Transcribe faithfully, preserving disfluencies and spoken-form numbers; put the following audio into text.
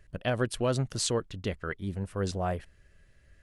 But Everts wasn't the sort to dicker even for his life.